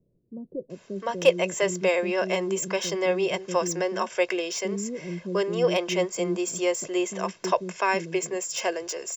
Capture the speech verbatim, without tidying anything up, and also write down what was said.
Market access barrier and discretionary enforcement of regulations were new entrants in this year's list of top five business challenges.